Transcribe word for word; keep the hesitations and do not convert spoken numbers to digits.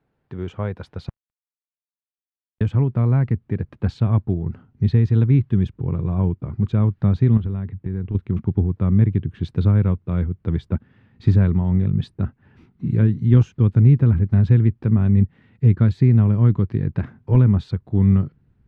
viihtyvyyshaitasta. Jos halutaan lääketiedettä tässä apuun, niin se ei siellä viihtymispuolella auta, mutta se auttaa silloin se lääketieteen tutkimus, kun puhutaan merkityksistä, sairautta aiheuttavista sisäilmaongelmista. Ja jos tuota, niitä lähdetään selvittämään, niin ei kai siinä ole oikotietä olemassa, kun